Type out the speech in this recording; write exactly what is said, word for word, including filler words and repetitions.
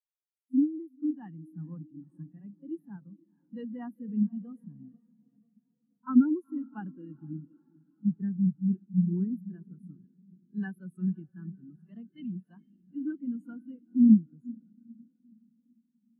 sin descuidar el sabor que nos ha caracterizado desde hace veintidós años. Amamos ser parte de tu vida y transmitir nuestra sazón. La sazón que tanto nos caracteriza es lo que nos hace únicos.